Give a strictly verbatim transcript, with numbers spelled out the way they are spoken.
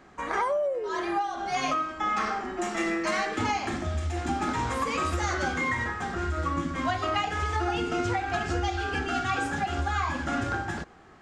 Body roll big. And hit. Six, seven. When you guys do the lazy turn, make sure that you give me a nice straight leg.